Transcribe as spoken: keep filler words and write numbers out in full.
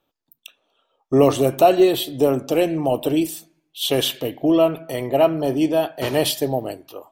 Los detalles del tren motriz se especulan en gran medida en este momento.